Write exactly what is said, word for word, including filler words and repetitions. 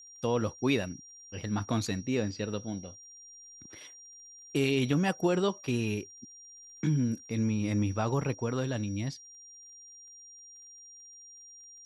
todos los cuidan, es el más consentido en cierto punto. Eh, yo me acuerdo que en mi, en mis vagos recuerdos de la niñez,